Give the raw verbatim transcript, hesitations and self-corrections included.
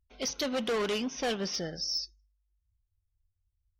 Stevedoring services.